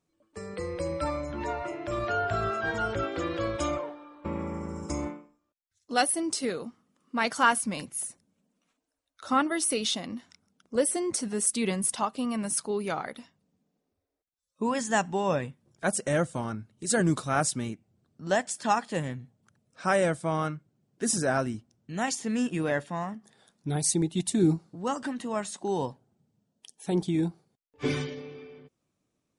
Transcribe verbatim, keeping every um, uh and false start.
Lesson two. My classmates. Conversation. Listen to the students talking in the schoolyard. Who is that boy? That's Irfan. He's our new classmate. Let's talk to him. Hi, Irfan. This is Ali. Nice to meet you, Irfan. Nice to meet you too. Welcome to our school. Thank you.